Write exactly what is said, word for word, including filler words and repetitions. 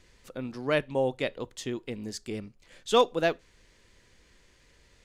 and Redmore get up to in this game. So, without